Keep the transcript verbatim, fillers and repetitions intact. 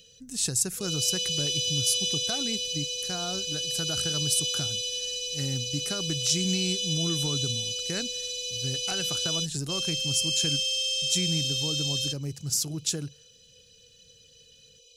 שהספר הזה עוסק בהתמסרות טוטלית, בעיקר לצד האחר המסוכן. בעיקר בג'יני מול וולדמורט, כן? וא' עכשיו אמרתי שזה לא רק ההתמסרות של ג'יני לוולדמורט, זה גם ההתמסרות של